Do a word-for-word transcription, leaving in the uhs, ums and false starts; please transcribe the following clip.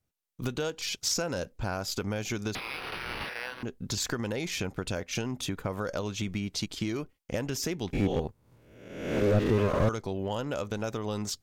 The Dutch Senate passed a measure this discrimination protection to cover L G B T Q and disabled people. Article one of the Netherlands